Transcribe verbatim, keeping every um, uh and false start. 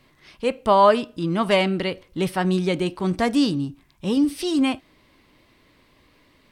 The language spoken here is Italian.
e poi in novembre le famiglie dei contadini e infine